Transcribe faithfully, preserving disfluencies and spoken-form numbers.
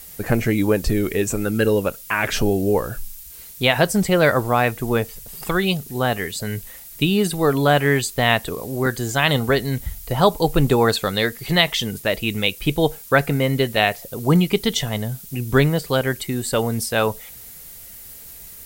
the country you went to is in the middle of an actual war. Yeah, Hudson Taylor arrived with three letters, and these were letters that were designed and written to help open doors for him. They were connections that he'd make. People recommended that when you get to China, you bring this letter to so-and-so.